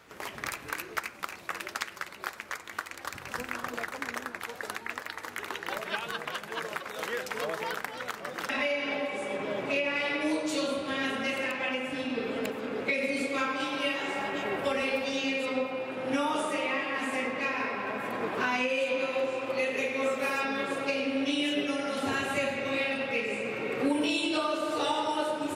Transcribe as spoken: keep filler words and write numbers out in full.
Que hay muchos más desaparecidos, que sus familias por el miedo no se han acercado. A ellos les recordamos que unirnos nos hace fuertes, unidos somos